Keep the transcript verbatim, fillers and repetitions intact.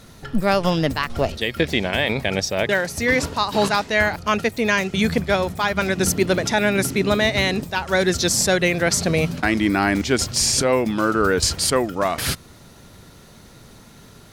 Drove them the back way. J fifty-nine kind of sucks. There are serious potholes out there. On fifty-nine, you could go five under the speed limit, ten under the speed limit, and that road is just so dangerous to me. ninety-nine, just so murderous, so rough.